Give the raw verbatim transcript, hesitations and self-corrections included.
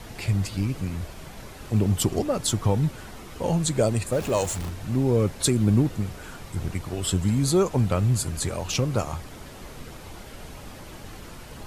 kennt jeden. Und um zur Oma zu kommen, brauchen Sie gar nicht weit laufen. Nur zehn Minuten über die große Wiese und dann sind Sie auch schon da.